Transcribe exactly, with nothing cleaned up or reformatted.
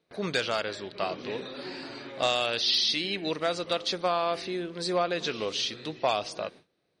Cum deja rezultatul uh, și urmează doar ce va fi în ziua alegerilor și după asta